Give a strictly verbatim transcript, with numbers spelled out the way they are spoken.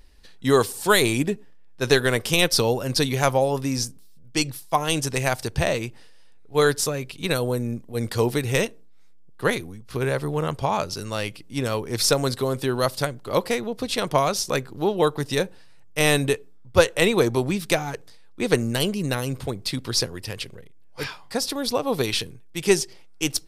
You're afraid that they're going to cancel, and so you have all of these big fines that they have to pay, where it's like, you know, when, when COVID hit, great, we put everyone on pause. And like, you know, if someone's going through a rough time, okay, we'll put you on pause. Like, we'll work with you. And, but anyway, but we've got, we have a ninety-nine point two percent retention rate. Like, wow. Customers love Ovation because it's